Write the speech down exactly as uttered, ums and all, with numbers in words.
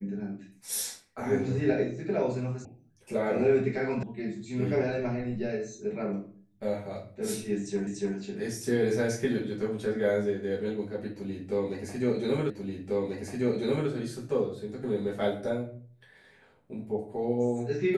Interesante. Ah, entonces sí, la, es que la voz en off es cuando Claro, le mete cago, porque si no cambia sí, la imagen y ya es, es raro. ajá. Pero sí, es chévere, es chévere, es chévere. Es chévere, sabes que yo, yo tengo muchas ganas de, de verme algún capitulito, me- que es que yo, yo no me lo, tulito, me- que es que yo, yo no me los he visto todos, siento que me, me faltan un poco, Es que